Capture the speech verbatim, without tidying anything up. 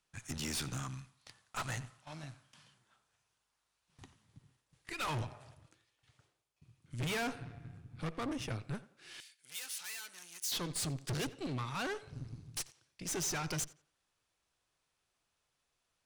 In Jesu Namen. Amen. Amen. Genau. Wir, hört man mich ja, ne? Wir feiern ja jetzt schon zum dritten Mal dieses Jahr das